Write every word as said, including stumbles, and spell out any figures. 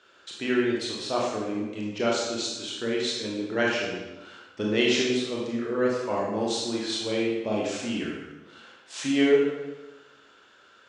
experience of suffering, injustice, disgrace, and aggression, the nations of the earth are mostly swayed by fear. Fear